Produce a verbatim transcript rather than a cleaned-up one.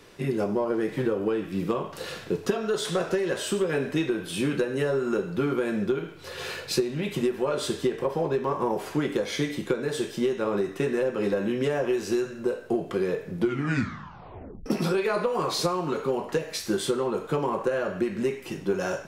Et la mort a vaincu, le roi est vivant. Le thème de ce matin, la souveraineté de Dieu, Daniel deux, vingt-deux. C'est lui qui dévoile ce qui est profondément enfoui et caché, qui connaît ce qui est dans les ténèbres, et la lumière réside auprès de lui. Regardons ensemble le contexte selon le commentaire biblique de la